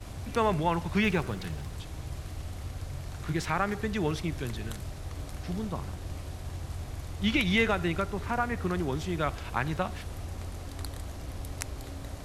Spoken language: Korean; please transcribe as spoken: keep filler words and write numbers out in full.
뼈만 모아놓고 그 얘기하고 앉아있는 거죠. 그게 사람의 뼈인지 원숭이 뼈인지는 구분도 안 하고, 이게 이해가 안 되니까 또 사람의 근원이 원숭이가 아니다?